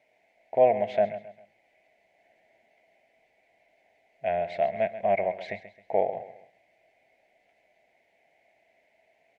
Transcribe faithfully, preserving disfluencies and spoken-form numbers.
kolmosen. Ää, saamme arvoksi K.